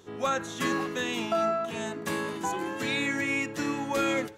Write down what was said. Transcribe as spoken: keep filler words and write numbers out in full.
what you thinking, so reread the word